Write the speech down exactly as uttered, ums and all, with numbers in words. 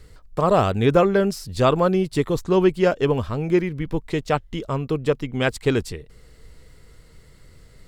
তাঁরা Netherlands, Germany, Czechoslovakia এবং হাঙ্গেরির বিপক্ষে চারটি আন্তর্জাতিক ম্যাচ খেলেছে।